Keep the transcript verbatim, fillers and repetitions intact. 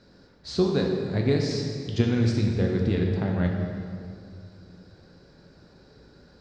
So that, I guess, journalistic integrity at the time, right?